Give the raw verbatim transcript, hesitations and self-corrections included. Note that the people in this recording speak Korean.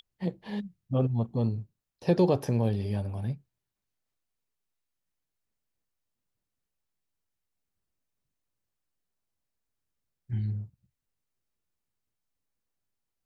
너는 어떤 태도 같은 걸 얘기하는 거네? 음,